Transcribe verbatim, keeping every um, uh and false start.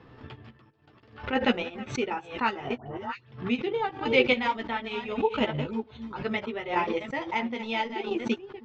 ප්‍රථමයෙන් සිරස්තල විදුලි අත්මුදේ ගැන අවධානය යොමු කරන අගමැතිවරයා ලෙස ඇන්තනි ඇල්බනීසි